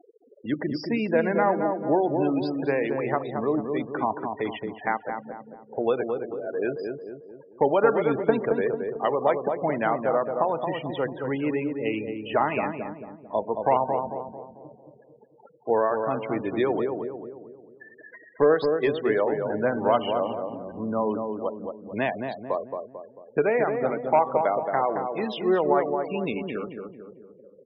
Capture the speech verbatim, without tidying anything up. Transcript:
You can see that in our world news today, we have some really big confrontations happening, politically, that is. For whatever you think of it, I would like to point out that our politicians are creating a giant of a problem for our country to deal with. First Israel, and then Russia. Who knows what next? But today I'm going to talk about how an Israelite teenager